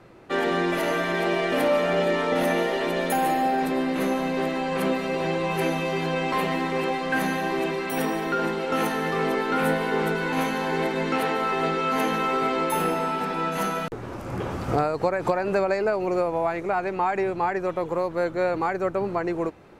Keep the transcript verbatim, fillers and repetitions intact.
குறை குறைந்த விலையில் உங்களுக்கு வாங்கிக்கலாம். அதே மாடி மாடி தோட்டம் க்ரோ பேக்கு மாடி தோட்டமும் பண்ணி கொடுக்கும்.